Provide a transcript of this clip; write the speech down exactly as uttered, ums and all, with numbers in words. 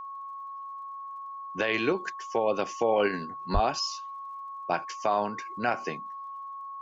They looked for the fallen moth, but found nothing.